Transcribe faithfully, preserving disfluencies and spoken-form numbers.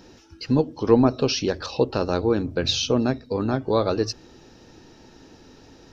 Hemokromatosiak jota dagoen pertsonak honakoa galdetzen du.